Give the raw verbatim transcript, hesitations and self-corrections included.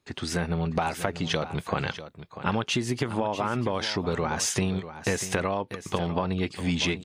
که تو ذهنمون برفک ایجاد میکنه. اما چیزی که واقعاً باهاش روبرو هستیم، اضطراب به عنوان یک ویژگی